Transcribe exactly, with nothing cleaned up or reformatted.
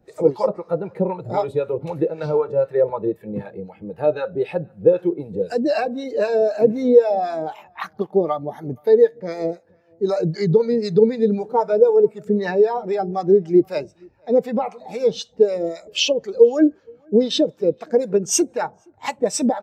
كرة القدم كرمت بروسيا دورتموند لأنها واجهت ريال مدريد في النهائي. محمد هذا بحد ذاته إنجاز. هذه هذه حق الكرة محمد، فريق يدومين المقابلة ولكن في النهاية ريال مدريد اللي فاز. أنا في بعض الأحيان شفت في الشوط الأول وين شفت تقريبا ستة حتى سبع